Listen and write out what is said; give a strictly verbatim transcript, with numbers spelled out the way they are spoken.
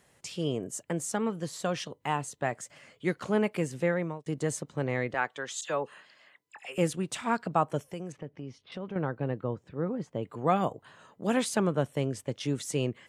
teens and some of the social aspects. Your clinic is very multidisciplinary, doctor. So as we talk about the things that these children are going to go through as they grow, what are some of the things that you've seen